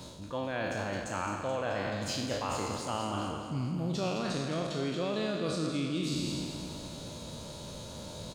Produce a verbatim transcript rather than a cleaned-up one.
人工咧就係賺多咧係二千一百四十三蚊。嗯，冇錯，因為除咗除咗呢一個數字以前。